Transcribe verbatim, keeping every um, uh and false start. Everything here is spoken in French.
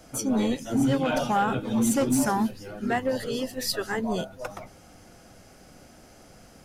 Tinée, zéro trois, sept cents Bellerive-sur-Allier